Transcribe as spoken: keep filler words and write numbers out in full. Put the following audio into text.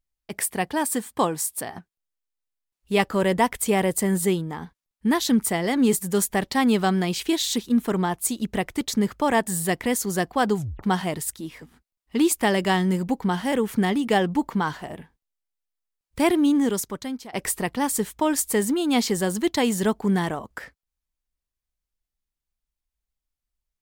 Ekstraklasy w Polsce. Jako redakcja recenzyjna. Naszym celem jest dostarczanie Wam najświeższych informacji i praktycznych porad z zakresu zakładów bukmacherskich. Lista legalnych bukmacherów na Legal Bookmacher. Termin rozpoczęcia Ekstraklasy w Polsce zmienia się zazwyczaj z roku na rok.